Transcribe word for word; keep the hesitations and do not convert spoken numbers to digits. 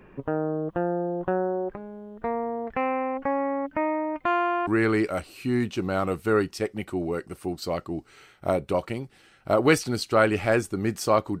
Really a huge amount of very technical work, the full cycle uh, docking. Uh, Western Australia has the mid-cycle